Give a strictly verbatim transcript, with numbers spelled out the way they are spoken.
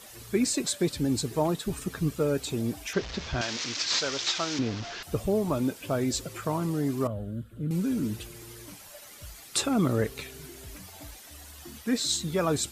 B six vitamins are vital for converting tryptophan into serotonin, the hormone that plays a primary role in mood. Turmeric. This yellow